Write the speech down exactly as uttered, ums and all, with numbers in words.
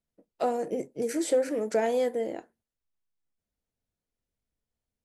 呃，你你是学什么专业的呀？